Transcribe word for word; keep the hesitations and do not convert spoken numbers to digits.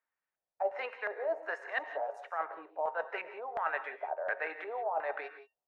I think there is this interest from people that they do want to do better. They do want to be